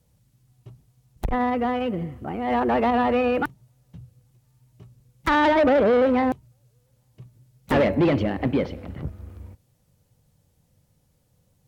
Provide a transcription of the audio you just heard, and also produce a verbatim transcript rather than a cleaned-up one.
A ver, díganse, empiecen a cantar.